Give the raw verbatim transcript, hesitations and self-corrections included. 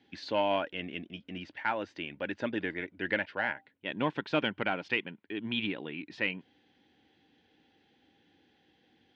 saw in, in, in East Palestine, but it's something they're gonna, they're going to track. Yeah, Norfolk Southern put out a statement immediately saying,